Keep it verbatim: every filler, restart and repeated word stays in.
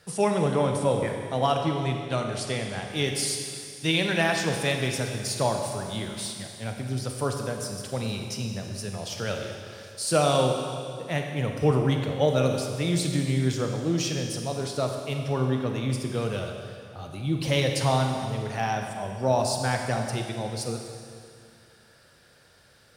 Formula going forward, yeah. A lot of people need to understand that. It's the international fan base has been starved for years. Yeah. And I think it was the first event since twenty eighteen that was in Australia. So, at, you know, Puerto Rico, all that other stuff. They used to do New Year's Revolution and some other stuff in Puerto Rico. They used to go to uh, the U K a ton, and they would have uh, Raw, SmackDown taping, all this other.